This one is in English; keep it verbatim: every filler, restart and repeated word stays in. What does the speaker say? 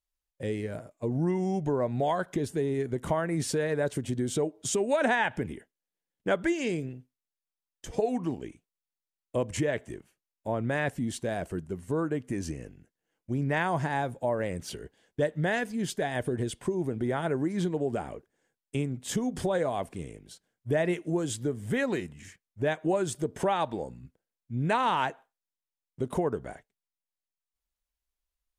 a uh, a rube or a mark, as they the carnies say. That's what you do. So so what happened here? Now, being totally objective on Matthew Stafford, the verdict is in. We now have our answer that Matthew Stafford has proven beyond a reasonable doubt in two playoff games that it was the village that was the problem, not the quarterback.